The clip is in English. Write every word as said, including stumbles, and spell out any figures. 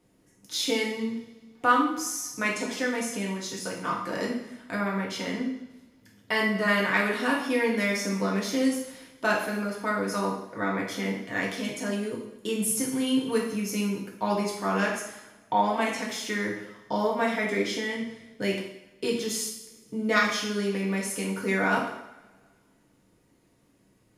chin bumps. My texture of my skin was just like not good around my chin. And then I would have here and there some blemishes, but for the most part it was all around my chin. And I can't tell you, instantly with using all these products, all my texture, all of my hydration, like it just naturally made my skin clear up.